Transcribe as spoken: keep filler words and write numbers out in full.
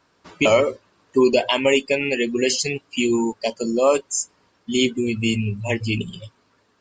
Prior to the American Revolution few Catholics lived within Virginia.